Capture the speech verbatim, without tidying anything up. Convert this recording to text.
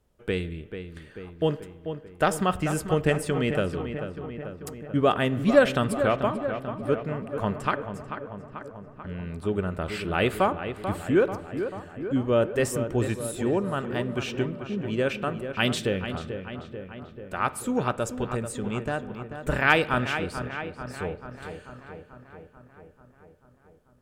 Baby. Und, und das macht dieses Potentiometer so. Über einen Widerstandskörper wird ein Kontakt, ein sogenannter Schleifer, geführt, über dessen Position man einen bestimmten Widerstand einstellen kann. Dazu hat das Potentiometer drei Anschlüsse. So.